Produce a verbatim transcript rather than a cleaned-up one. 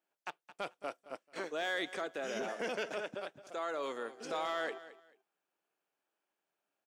Larry, cut that out. Start over. Start.